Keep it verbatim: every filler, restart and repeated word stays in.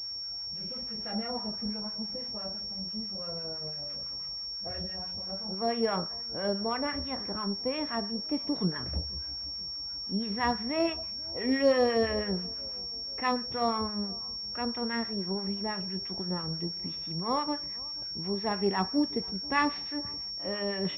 de choses que sa mère aurait pu lui raconter sur la façon de vivre euh, à la génération d'avant. Voyons, euh, mon arrière-grand-père habitait Tournai. Ils avaient le... Quand on, quand on arrive au village de Tournai depuis Simore, vous avez la route qui passe euh,